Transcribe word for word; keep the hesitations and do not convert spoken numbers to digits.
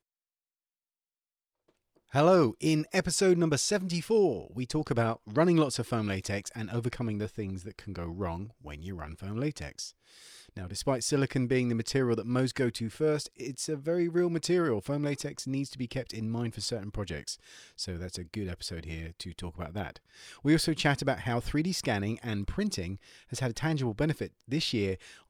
Hello, in episode number seventy-four, we talk about running lots of foam latex and overcoming the things that can go wrong when you run foam latex. Now, despite silicone being the material that most go to first, it's a very real material. Foam latex needs to be kept in mind for certain projects, so that's a good episode here to talk about that. We also chat about how three D scanning and printing has had a tangible benefit this year